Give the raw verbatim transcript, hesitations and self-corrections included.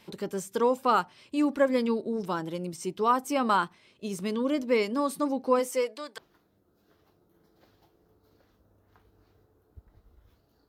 od katastrofa i upravljanju u vanrednim situacijama, izmenu uredbe na osnovu koje se doda